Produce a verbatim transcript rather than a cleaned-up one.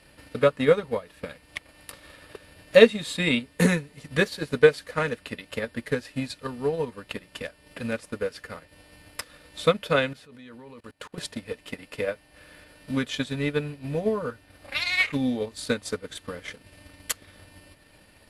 about the other white fang. As you see, this is the best kind of kitty cat because he's a rollover kitty cat, and that's the best kind. Sometimes he'll be a rollover twisty head kitty cat, which is an even more cool sense of expression.